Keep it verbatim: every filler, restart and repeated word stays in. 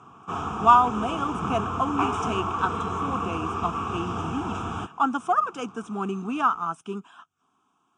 while males can only take up to four days of paid leave. On the Forum at eight this morning, we are asking,